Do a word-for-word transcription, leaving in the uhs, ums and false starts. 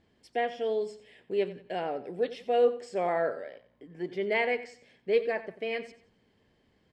specials. We have uh, rich folks are the genetics. They've got the fancy